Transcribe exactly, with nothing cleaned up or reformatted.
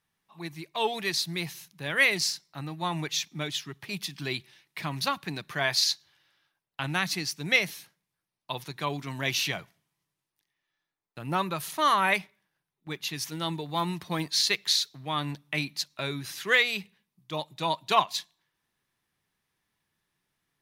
with the oldest myth there is, and the one which most repeatedly comes up in the press, and that is the myth of the golden ratio. The number phi, which is the number one point six one eight zero three, dot, dot, dot.